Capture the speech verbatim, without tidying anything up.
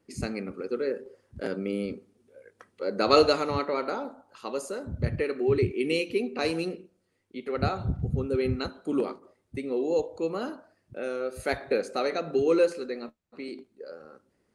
ඉස්සන් ඉන්න පුළුවන්. ඒතකොට මේ දවල් ගහනවට වඩා හවස බැටරේ බෝලේ එන එකෙන් ටයිමින් ඊට වඩා හොඳ වෙන්නත් පුළුවන්. ඉතින් ඔව ඔක්කොම ෆැක්ටර්ස්. තව එකක් බෝලර්ස්ලා දැන් අපි